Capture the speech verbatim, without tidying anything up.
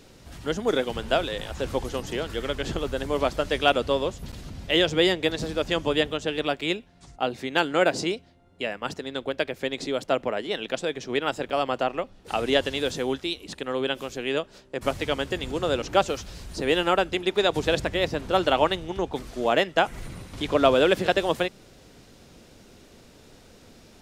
no es muy recomendable hacer focus on Sion. Yo creo que eso lo tenemos bastante claro todos. Ellos veían que en esa situación podían conseguir la kill. Al final no era así. Y además teniendo en cuenta que Fénix iba a estar por allí. En el caso de que se hubieran acercado a matarlo, habría tenido ese ulti. Y es que no lo hubieran conseguido en prácticamente ninguno de los casos. Se vienen ahora en Team Liquid a pusear esta calle central. Dragón en uno con cuarenta. Y con la W, fíjate cómo Fénix...